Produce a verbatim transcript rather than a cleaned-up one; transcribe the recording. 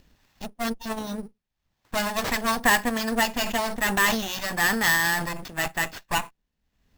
E quando, quando você voltar também não vai ter aquela trabalheira danada, que vai estar tipo